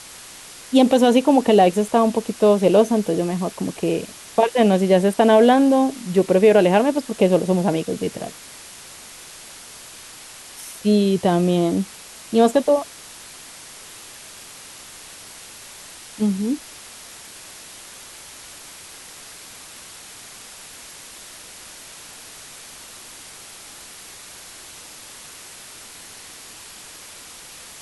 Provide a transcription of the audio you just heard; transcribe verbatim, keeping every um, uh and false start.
Y empezó así como que la ex estaba un poquito celosa, entonces yo mejor como que, parce, no, si ya se están hablando, yo prefiero alejarme pues porque solo somos amigos, literal. Sí, también. Y más que todo, ujú,